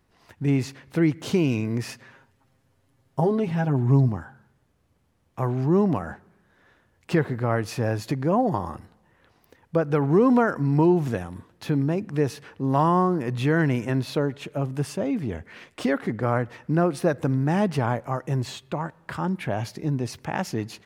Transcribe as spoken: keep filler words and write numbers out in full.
These three kings only had a rumor, a rumor, Kierkegaard says, to go on. But the rumor moved them to make this long journey in search of the Savior. Kierkegaard notes that the Magi are in stark contrast in this passage